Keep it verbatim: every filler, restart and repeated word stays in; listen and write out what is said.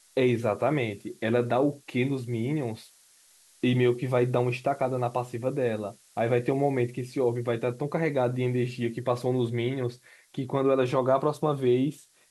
É exatamente. Ela dá o Q nos Minions e meio que vai dar uma estacada na passiva dela. Aí vai ter um momento que esse orbe vai estar tão carregado de energia que passou nos Minions que quando ela jogar a próxima vez,